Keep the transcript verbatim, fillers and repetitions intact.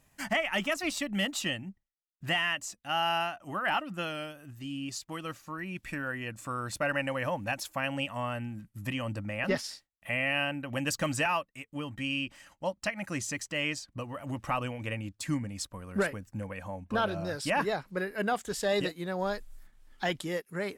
Hey, I guess we should mention that uh, we're out of the the spoiler-free period for Spider-Man No Way Home. That's finally on video on demand. Yes. And when this comes out, it will be, well, technically six days, but we're, we probably won't get any too many spoilers right. with No Way Home. But, Not in uh, this. Yeah. But yeah, but enough to say yeah. that, you know what? I get, great.